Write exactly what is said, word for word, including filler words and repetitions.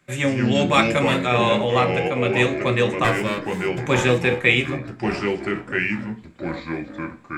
havia um lobo à cama, ao, ao lado da cama dele quando ele estava, depois de ele ter caído. Depois de ele ter caído. Depois de ele ter caído.